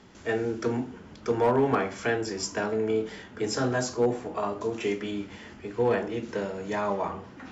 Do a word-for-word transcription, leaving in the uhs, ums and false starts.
And tom- tomorrow my friends is telling me, Vincent, let's go for uh, go J B. We go and eat the 鸭王